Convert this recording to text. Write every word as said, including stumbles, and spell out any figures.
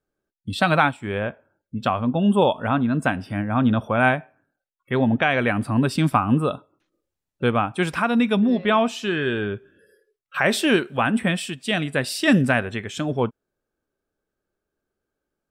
你上个大学，你找一份工作，然后你能攒钱，然后你能回来给我们盖个两层的新房子，对吧？就是他的那个目标是还是完全是建立在现在的这个生活